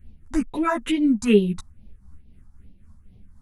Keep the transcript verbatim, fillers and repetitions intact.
Begrudge indeed.